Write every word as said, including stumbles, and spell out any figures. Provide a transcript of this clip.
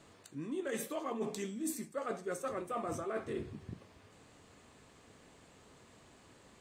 ni na histoire à mokili Lucifer adversaire en Nzambe azala te.